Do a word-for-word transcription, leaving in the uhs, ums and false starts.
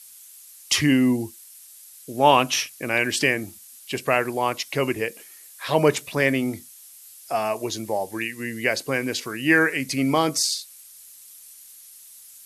to launch, and I understand just prior to launch, COVID hit. How much planning uh, was involved? Were you, were you guys planning this for a year, eighteen months?